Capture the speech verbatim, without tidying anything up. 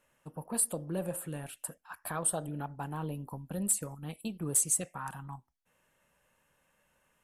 Dopo questo breve flirt, a causa di una banale incomprensione, i due si separano.